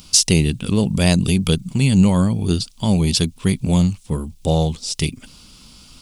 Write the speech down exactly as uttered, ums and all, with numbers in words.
stated a little badly, but Leonora was always a great one for a bald statement.